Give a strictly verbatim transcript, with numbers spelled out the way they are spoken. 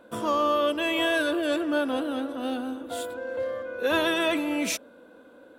خانه من است